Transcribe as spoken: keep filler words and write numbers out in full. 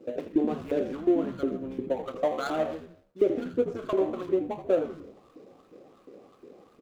é, de uma de ajuda, de um pouco saudável. E aquilo que você falou também é importante.